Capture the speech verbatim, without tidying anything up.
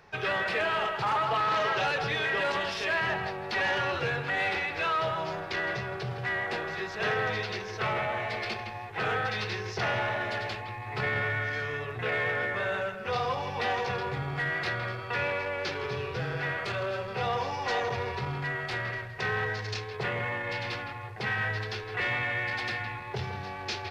Don't care about that you don't share. Well, let me know. Just help you decide, help you decide. You'll never know. You'll never know.